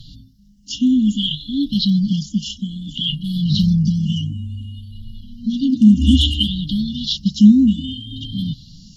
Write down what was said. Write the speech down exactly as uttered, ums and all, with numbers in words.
چون نظرها به جان دستش را در مرجان دارم، من این آتش خریدارش به جان آمد.